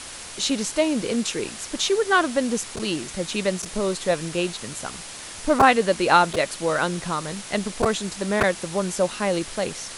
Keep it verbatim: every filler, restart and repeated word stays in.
She disdained intrigues, but she would not have been displeased had she been supposed to have engaged in some, provided that the objects were uncommon, and proportioned to the merits of one so highly placed.